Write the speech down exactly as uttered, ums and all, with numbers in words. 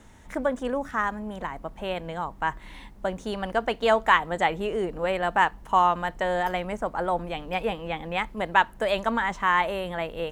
คือบางทีลูกค้ามันมีหลายประเภทนึกออกปะบางทีมันก็ไปเกี่ยวกาดมาจากที่อื่นเว้ยแล้วแบบพอมาเจออะไรไม่สบอารมณ์อย่างเนี้ยอย่างอย่างอันเนี้ยเหมือนแบบตัวเองก็มาช้าเองอะไรเอง